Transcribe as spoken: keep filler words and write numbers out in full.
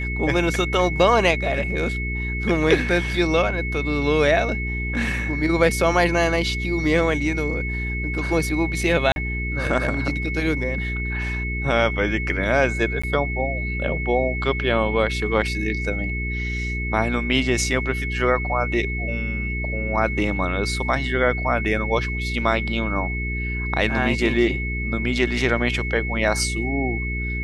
Como eu não sou tão bom, né, cara? Eu não manjo tanto de LoL, né? Todo LoL ela. Comigo vai só mais na, na skill mesmo ali, no, no que eu consigo observar, na, na medida que eu tô jogando. Ah, pode crer. Ah, Xerath é um bom, é um bom campeão, eu gosto, eu gosto dele também. Mas no mid, assim, eu prefiro jogar com A D, um, com A D, mano. Eu sou mais de jogar com A D, eu não gosto muito de maguinho, não. Aí no ah, mid, ele, no mid ele geralmente eu pego um Yasuo,